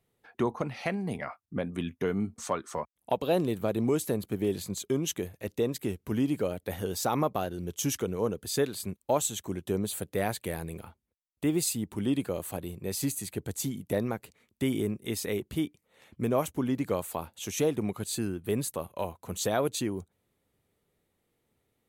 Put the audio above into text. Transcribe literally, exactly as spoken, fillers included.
Det var kun handlinger, man ville dømme folk for. Oprindeligt var det modstandsbevægelsens ønske, at danske politikere, der havde samarbejdet med tyskerne under besættelsen, også skulle dømmes for deres gerninger. Det vil sige politikere fra det nazistiske parti i Danmark, D N S A P, men også politikere fra Socialdemokratiet, Venstre og Konservative.